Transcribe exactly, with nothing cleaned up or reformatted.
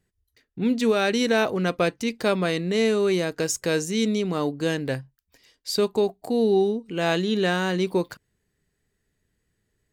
Mji wa Lira unapatika maeneo ya kaskazini mwa Uganda. Soko kuu la Lira liko